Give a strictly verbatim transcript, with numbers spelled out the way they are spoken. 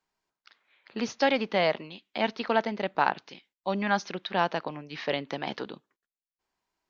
L'istoria di Terni è articolata in tre parti, ognuna strutturata con un differente metodo.